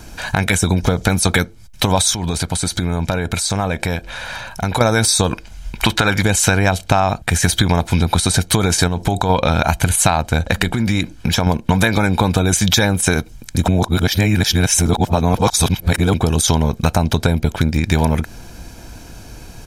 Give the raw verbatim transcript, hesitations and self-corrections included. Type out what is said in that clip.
anche se comunque penso che trovo assurdo, se posso esprimere un parere personale, che ancora adesso tutte le diverse realtà che si esprimono appunto in questo settore siano poco eh, attrezzate e che quindi, diciamo, non vengono incontro alle esigenze di comunque quello sono da tanto tempo e quindi devono